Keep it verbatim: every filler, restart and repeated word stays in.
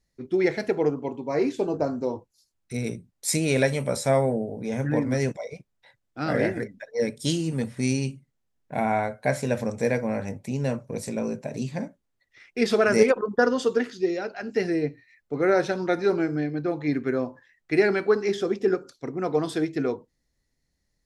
¿Tú viajaste por, por tu país o no tanto? Eh, sí, el año pasado viajé por Mm. medio país. Ah, Agarré, bien. salí de aquí, me fui a casi la frontera con Argentina, por ese lado de Tarija. Eso, para, te iba a De, preguntar dos o tres de- a- antes de, porque ahora ya en un ratito me, me- me tengo que ir, pero quería que me cuentes eso, ¿viste? Lo, porque uno conoce, ¿viste? Lo,